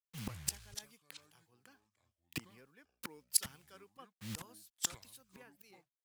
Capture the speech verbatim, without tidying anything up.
बच्चाका लागि खाता खोल्दा तिनीहरूले प्रोत्साहनका रूपमा दस प्रतिशत ब्याज दिए।